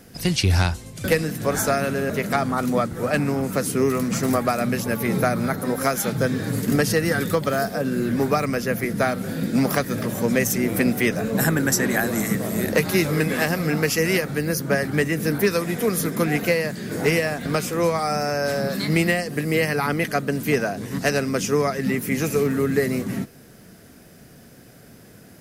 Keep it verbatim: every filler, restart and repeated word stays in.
في الجهة. كانت فرصة للالتقاء مع المواطن وأنه نفسروا لهم شو ما برامجنا في إطار النقل وخاصة المشاريع الكبرى المبرمجة في إطار المخطط الخماسي في النفيذة. أهم المشاريع هذه أكيد من أهم المشاريع بالنسبة لمدينة النفيذة ولتونس الكل حكاية هي مشروع الميناء بالمياه العميقة بالنفيذة. هذا المشروع اللي في جزء الأولاني